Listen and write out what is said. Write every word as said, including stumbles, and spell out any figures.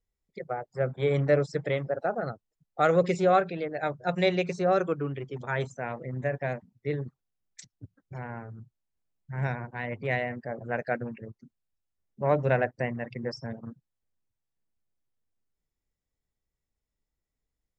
के बाद जब ये इंदर उससे प्रेम करता था ना, और वो किसी और के लिए अप, अपने लिए किसी और को ढूंढ रही थी, भाई साहब इंदर का दिल। हाँ हाँ, आई आई टी आई एम का लड़का ढूंढ रही थी। बहुत बुरा लगता है इंदर के लिए उस समय।